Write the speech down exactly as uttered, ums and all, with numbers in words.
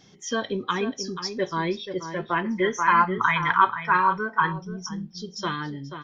Im Einzugsbereich des Verbandes haben eine Abgabe an diesen zu zahlen.